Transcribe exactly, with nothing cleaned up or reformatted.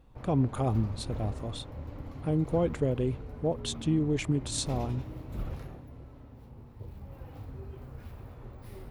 Come, come, said Athos. I am quite ready. What do you wish me to sign?